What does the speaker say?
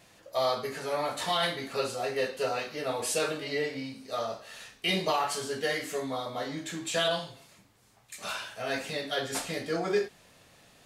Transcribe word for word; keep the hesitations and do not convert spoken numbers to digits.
uh, because I don't have time, because I get, uh, you know, seventy, eighty uh, inboxes a day from uh, my YouTube channel, and I can't, I just can't deal with it.